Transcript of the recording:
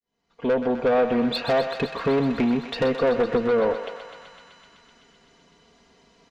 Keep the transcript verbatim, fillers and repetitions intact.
Global Guardians help the Queen Bee take over the world.